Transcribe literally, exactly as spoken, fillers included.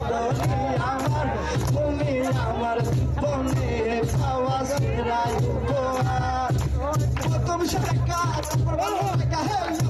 আমার তুমি আমার বনে খাওয়া সেরাই উপহার প্রথম সরকার